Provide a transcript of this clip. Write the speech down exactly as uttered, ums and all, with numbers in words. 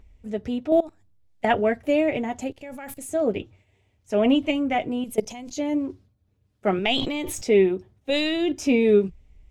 the people that work there, and I take care of our facility. So anything that needs attention, from maintenance to food to